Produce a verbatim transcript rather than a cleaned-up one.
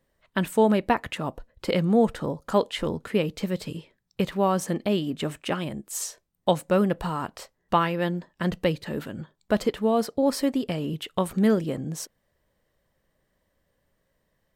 and form a backdrop to immortal cultural creativity. It was an age of giants, of Bonaparte, Byron, and Beethoven, but it was also the age of millions.